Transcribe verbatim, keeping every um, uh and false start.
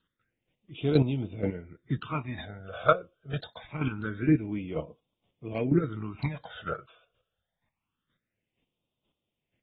kra n yimdanen ittɣaḍ-iten lḥal mi tqefalen abrid wiyaḍ, dɣa ula d nutni qeflen-t.